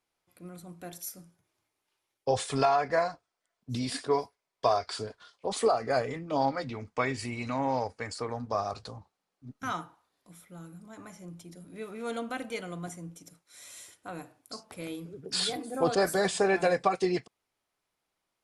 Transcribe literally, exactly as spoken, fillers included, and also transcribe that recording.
che me lo son perso. Oflaga Disco Pax. Oflaga è il nome di un paesino, penso lombardo. Ah, Offlaga, mai, mai sentito. Vivo, vivo in Lombardia e non l'ho mai sentito. Vabbè, ok, li andrò ad Potrebbe essere dalle ascoltare. parti di